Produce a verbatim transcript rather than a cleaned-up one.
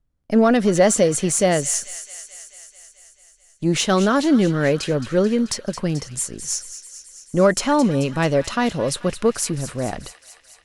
In one of his essays, he says, "You shall not enumerate your brilliant acquaintances, nor tell me by their titles what books you have read.